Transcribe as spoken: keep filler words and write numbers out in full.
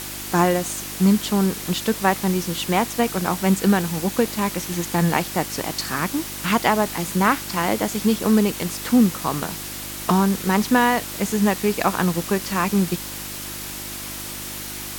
weil das nimmt schon ein Stück weit von diesem Schmerz weg und auch wenn es immer noch ein Ruckeltag ist, ist es dann leichter zu ertragen. Hat aber als Nachteil, dass ich nicht unbedingt ins Tun komme. Und manchmal ist es natürlich auch an Ruckeltagen wichtig,